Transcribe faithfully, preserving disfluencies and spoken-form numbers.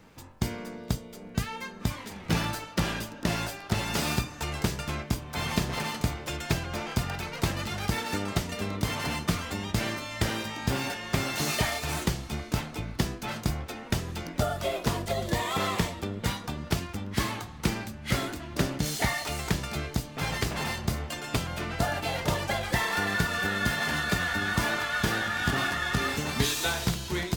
Midnight free,